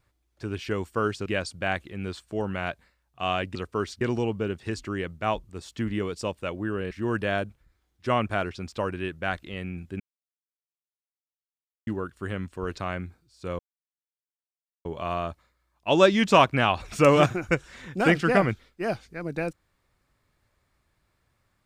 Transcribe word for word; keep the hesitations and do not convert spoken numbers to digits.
to the show first, a guest back in this format. Uh, gives our first get a little bit of history about the studio itself that we were in. Your dad, John Patterson, started it back in the. You worked for him for a time, so uh, I'll let you talk now. So uh, no, thanks for yeah, coming. Yeah, yeah, my dad.